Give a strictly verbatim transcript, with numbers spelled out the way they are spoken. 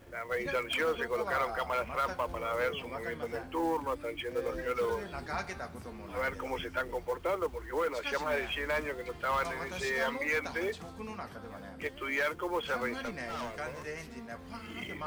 La reinserción se colocaron cámaras trampa para ver su movimiento nocturno, están yendo los biólogos a ver cómo se están comportando, porque bueno, hacía más de cien años que no estaban en ese ambiente, que estudiar cómo se reinsertaban, ¿no? Y